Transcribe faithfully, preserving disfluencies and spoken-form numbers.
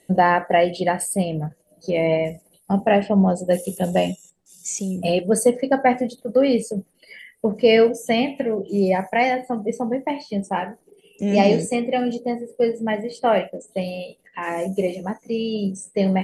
da Praia de Iracema, que é uma praia famosa daqui também. Sim. É, você fica perto de tudo isso, porque o centro e a praia são, são bem pertinhos, sabe? Uhum. E aí o centro é onde tem essas coisas mais históricas. Tem a Igreja Matriz, tem o